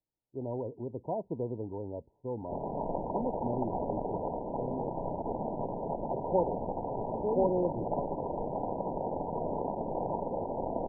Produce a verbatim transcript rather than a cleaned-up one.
You know, with, with the cost of everything going up so much, how much money is wasted? A quarter. A quarter of the